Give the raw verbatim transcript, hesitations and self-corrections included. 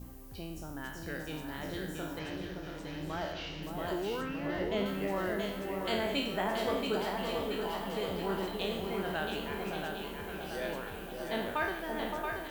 Chainsaw Massacre, imagine something much, much gorier and more, and I think that's what puts people off more than anything about the action. And part of that, and part of